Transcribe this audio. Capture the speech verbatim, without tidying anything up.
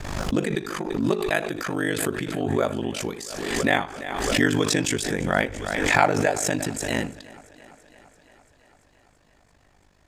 Look at the look at the careers for people who have little choice. Now, here's what's interesting, right? How does that sentence end?